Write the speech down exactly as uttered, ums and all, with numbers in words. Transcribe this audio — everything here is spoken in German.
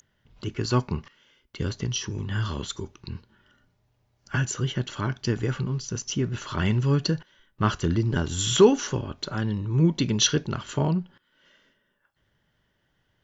dicke Socken, die aus den Schuhen herausguckten. Als Richard fragte, wer von uns das Tier befreien wollte, machte Linda sofort einen mutigen Schritt nach vorn